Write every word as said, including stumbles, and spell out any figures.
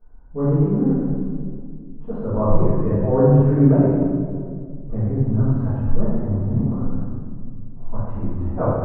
Where did he live? Just above here, in Orange Tree Lane. There is no such place in England. What do you tell me?